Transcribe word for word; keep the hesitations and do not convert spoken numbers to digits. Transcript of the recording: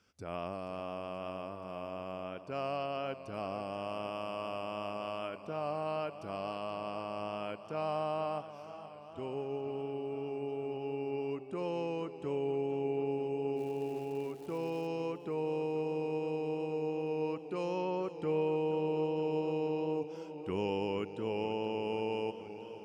Da, da, da, da, da, da, do, do, do, do, do, do, do, do, do.